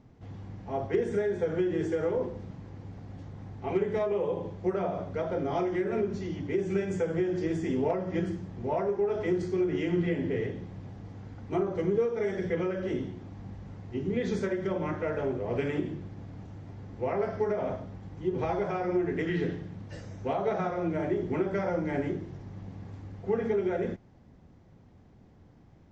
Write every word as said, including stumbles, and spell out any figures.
ఆ base line survey చేశారో, అమెరికాలో కూడా గత నాలుగేళ్ల నుంచి ఈ బేస్ లైన్ సర్వేలు చేసి వాళ్ళు తెలుసు వాళ్ళు కూడా తెలుసుకున్నది ఏమిటి అంటే, మన తొమ్మిదవ తరగతి పిల్లలకి ఇంగ్లీష్ సరిగ్గా మాట్లాడడం రాదని, వాళ్ళకు కూడా ఈ భాగహారం అంటే డివిజన్, భాగహారం కానీ గుణకారం కానీ కూడికలు కానీ